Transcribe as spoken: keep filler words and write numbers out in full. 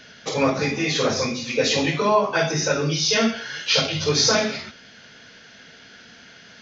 On a traité sur la sanctification du corps, un Thessaloniciens, chapitre cinq,